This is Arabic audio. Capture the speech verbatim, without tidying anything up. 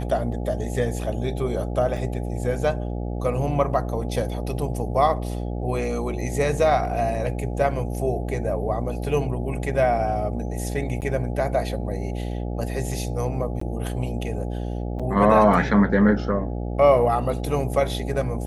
رحت عند بتاع الازاز خليته يقطع لي حته ازازه، وكانوا هم اربع كاوتشات حطيتهم فوق بعض، و- والازازه آه، ركبتها من فوق كده، وعملت لهم رجول كده من اسفنج كده من تحت عشان ما ي... ما تحسش ان هم بيبقوا رخمين كده. اه، وبدات عشان ما تعملش اه اه وعملت لهم فرش كده من